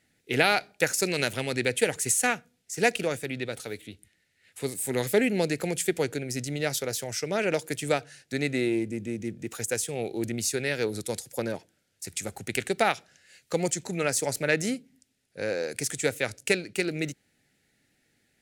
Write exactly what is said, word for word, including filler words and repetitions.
Et là, personne n'en a vraiment débattu, alors que c'est ça, c'est là qu'il aurait fallu débattre avec lui. Il aurait fallu lui demander comment tu fais pour économiser dix milliards sur l'assurance chômage alors que tu vas donner des, des, des, des prestations aux démissionnaires et aux auto-entrepreneurs. C'est que tu vas couper quelque part. Comment tu coupes dans l'assurance maladie ? euh, Qu'est-ce que tu vas faire ? Quel, quel médicament